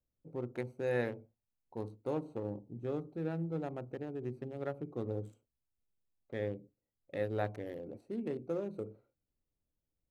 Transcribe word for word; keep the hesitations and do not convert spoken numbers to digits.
¿Por qué ser costoso? Yo estoy dando la materia de diseño gráfico dos, que es la que le sigue y todo eso.